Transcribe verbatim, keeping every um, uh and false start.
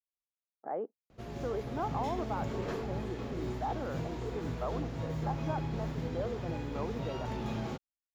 right? So it's not all about just paying your team better and giving bonuses. That's not necessarily going to motivate them.